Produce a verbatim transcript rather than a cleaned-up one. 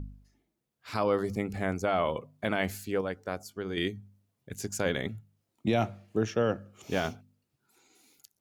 how everything pans out. And I feel like that's really, it's exciting. Yeah, for sure. Yeah.